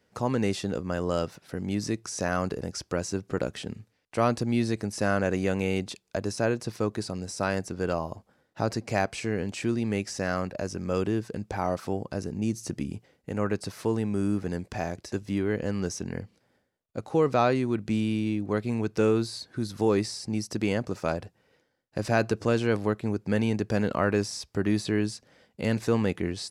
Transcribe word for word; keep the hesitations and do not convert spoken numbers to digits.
culmination of my love for music, sound, and expressive production. Drawn to music and sound at a young age, I decided to focus on the science of it all, how to capture and truly make sound as emotive and powerful as it needs to be in order to fully move and impact the viewer and listener. A core value would be working with those whose voice needs to be amplified. I've had the pleasure of working with many independent artists, producers, and filmmakers